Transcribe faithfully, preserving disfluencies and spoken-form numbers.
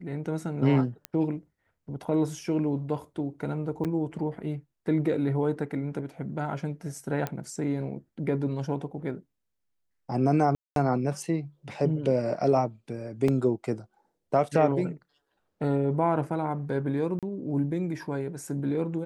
لان انت مثلا لو عندك امم شغل وبتخلص الشغل والضغط والكلام ده كله وتروح ايه تلجأ لهوايتك اللي انت بتحبها عشان تستريح نفسيا وتجدد نشاطك وكده. عن انا مثلا عن نفسي بحب مم. العب بينج وكده. تعرف تلعب ايوه. بينج؟ أه بعرف العب بلياردو والبنج شويه، بس البلياردو